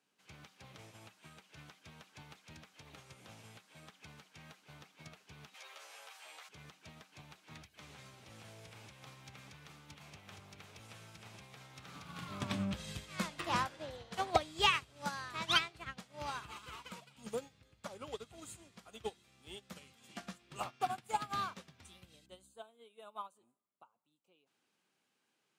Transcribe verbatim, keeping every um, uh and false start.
调皮，跟我一样，我常常闯祸。你们改了我的故事，阿尼古，你被气死了。怎么这样啊？今年的生日愿望是把 B K。